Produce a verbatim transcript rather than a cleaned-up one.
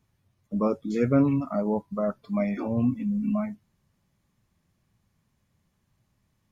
About eleven, I walked back to my home in my